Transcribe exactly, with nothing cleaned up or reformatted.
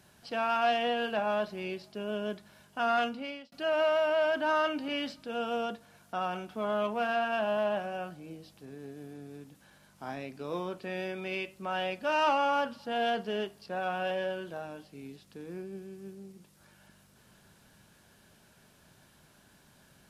Child as he stood, and he stood, and he stood, and 'twere well he stood. I go to meet my God, said the child as he stood.